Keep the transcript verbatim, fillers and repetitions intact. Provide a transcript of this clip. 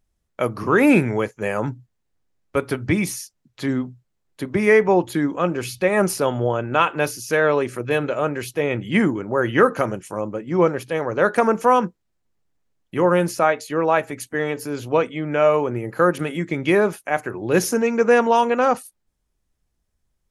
agreeing with them, but to be to to be able to understand someone, not necessarily for them to understand you and where you're coming from, but you understand where they're coming from, your insights, your life experiences, what you know, and the encouragement you can give after listening to them long enough.